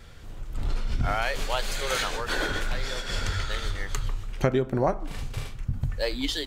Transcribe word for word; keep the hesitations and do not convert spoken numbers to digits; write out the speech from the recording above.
Alright, why is the filter not working? How do you open the thing in here? How do you open what? Uh, usually